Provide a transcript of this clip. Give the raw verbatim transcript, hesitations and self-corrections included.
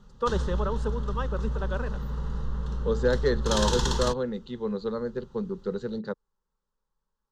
Y se demora un segundo más y perdiste la carrera. O sea que el trabajo es un trabajo en equipo, no solamente el conductor es el encargado.